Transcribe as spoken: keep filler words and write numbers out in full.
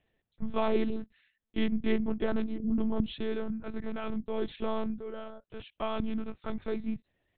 weil in den modernen E U-Nummernschildern, also keine Ahnung, Deutschland oder Spanien oder Frankreich hieß,